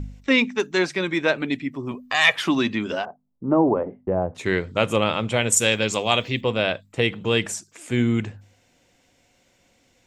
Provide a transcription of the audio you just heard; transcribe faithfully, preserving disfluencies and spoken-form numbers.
think that there's going to be that many people who actually do that. No way. Yeah, true. That's what I'm trying to say. There's a lot of people that take Blake's food